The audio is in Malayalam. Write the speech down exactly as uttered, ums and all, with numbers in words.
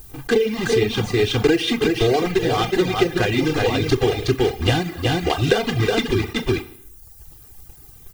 യുക്രൈനു ശേഷം ശേഷം റഷ്യക്ക് പോളണ്ടിനെ ആക്രമിക്കാൻ കഴിയുമെന്ന് വായിച്ചപ്പോ ഞാൻ ഞാൻ വല്ലാതെ ഞെട്ടിപ്പോയി